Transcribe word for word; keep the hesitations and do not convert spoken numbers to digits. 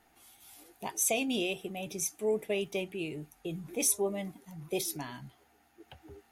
That same year he made his Broadway debut in "This Woman and This Man".